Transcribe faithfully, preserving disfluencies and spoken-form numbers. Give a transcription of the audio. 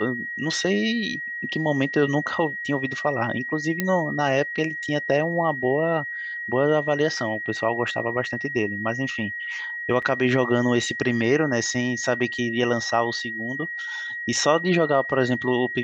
eu não sei em que momento eu nunca ou- tinha ouvido falar. Inclusive, no- na época ele tinha até uma boa, boa avaliação. O pessoal gostava bastante dele. Mas enfim, eu acabei jogando esse primeiro, né, sem saber que iria lançar o segundo. E só de jogar, por exemplo, o